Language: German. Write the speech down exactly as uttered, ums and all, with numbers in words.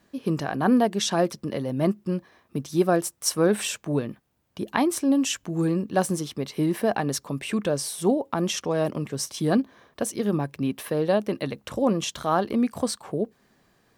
hintereinander geschalteten Elementen mit jeweils zwölf Spulen. Die einzelnen Spulen lassen sich mit Hilfe eines Computers so ansteuern und justieren, dass ihre Magnetfelder den Elektronenstrahl im Mikroskop